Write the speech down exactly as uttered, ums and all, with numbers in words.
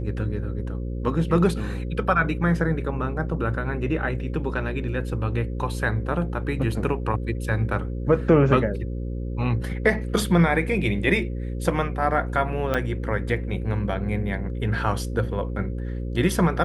gitu gitu gitu. Bagus bagus. Gitu. Itu paradigma yang sering dikembangkan tuh belakangan. Jadi I T itu bukan lagi dilihat sebagai cost center, tapi Betul. justru profit center. Betul sekali. Hmm. Eh, terus menariknya gini. Jadi sementara kamu lagi project nih ngembangin yang in-house development. Jadi sementara